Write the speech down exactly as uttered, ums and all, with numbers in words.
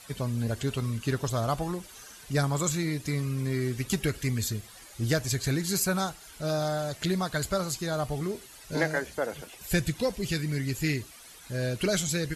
ή τον Ηρακλείου, τον κύριο Κώστα Αράπογλου, για να μας δώσει την δική του εκτίμηση για τις εξελίξεις σε ένα ε, κλίμα. Καλησπέρα σας, κύριε Αράπογλου. Ναι, καλησπέρα σας. Θετικό που είχε δημιουργηθεί, ε, τουλάχιστον σε